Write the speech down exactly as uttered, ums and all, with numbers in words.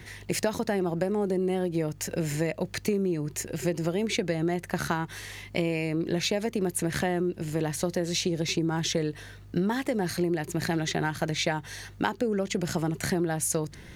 לפתוח אותה עם הרבה מאוד אנרגיות ואופטימיות ודברים שבאמת ככה לשבת עם עצמכם ולעשות איזושהי רשימה של מה אתם מאחלים לעצמכם לשנה החדשה, מה הפעולות שבכוונתכם לעשות.